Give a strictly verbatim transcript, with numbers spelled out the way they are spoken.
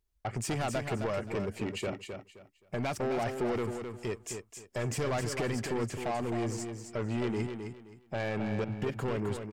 I can see how that could work in the future. And that's all I thought of it until I was getting towards the final years of uni and Bitcoin was